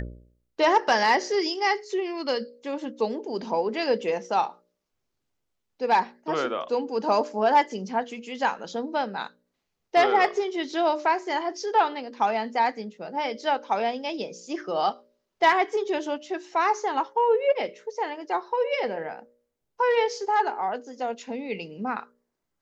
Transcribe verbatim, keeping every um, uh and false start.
对，他本来是应该进入的就是总捕头这个角色，对吧？他是总捕头，符合他警察局局长的身份嘛。但是他进去之后发现，他知道那个陶阳加进去了，他也知道陶阳应该演西河，但是他进去的时候却发现了皓月，出现了一个叫皓月的人。皓月是他的儿子，叫陈雨林嘛。